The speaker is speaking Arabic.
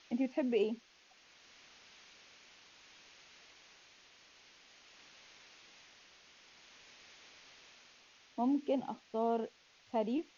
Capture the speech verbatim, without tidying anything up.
انتي بتحبي ايه؟ ممكن اختار خريف.